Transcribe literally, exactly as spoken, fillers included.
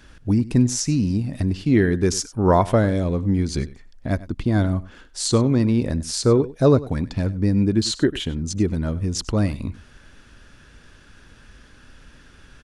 We can see and hear this Raphael of music at the piano. So many and so eloquent have been the descriptions given of his playing.